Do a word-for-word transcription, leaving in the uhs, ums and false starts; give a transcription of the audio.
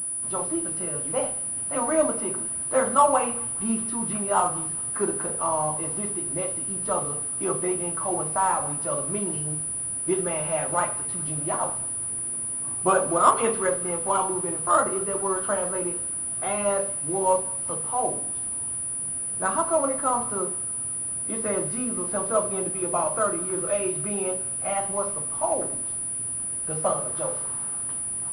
Josephus tells you that. They were real meticulous. There's no way these two genealogies could have um, existed next to each other if they didn't coincide with each other, meaning this man had right to two genealogies. But what I'm interested in before I move any further is that word translated as was supposed. Now how come when it comes to, it says Jesus himself began to be about thirty years of age, being as was supposed the son of Joseph?